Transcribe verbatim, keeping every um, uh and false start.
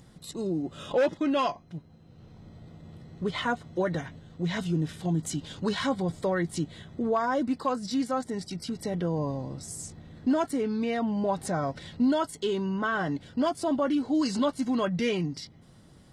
to open up. We have order. We have uniformity. We have authority. Why? Because Jesus instituted us. Not a mere mortal. Not a man. Not somebody who is not even ordained.